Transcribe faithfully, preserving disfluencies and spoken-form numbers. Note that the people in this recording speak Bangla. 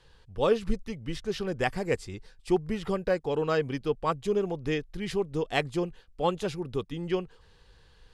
বয়সভিত্তিক বিশ্লেষণে দেখা গেছে, চব্বিশ ঘন্টায় করোনায় মৃত পাঁচজনের মধ্যে ত্রিশোর্ধ্ব একজন, পঞ্চাশোর্ধ্ব তিনজন